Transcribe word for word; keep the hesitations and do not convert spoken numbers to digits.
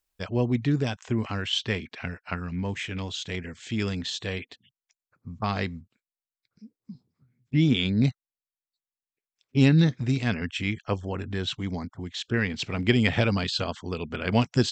that? Well, we do that through our state, our, our emotional state, our feeling state, by being in the energy of what it is we want to experience. But I'm getting ahead of myself a little bit. I want this